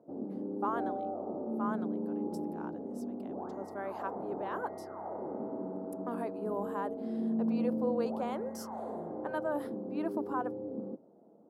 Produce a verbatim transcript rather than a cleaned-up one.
finally, finally got into the garden this weekend, which I was very happy about. I hope you all had a beautiful weekend. Another beautiful part of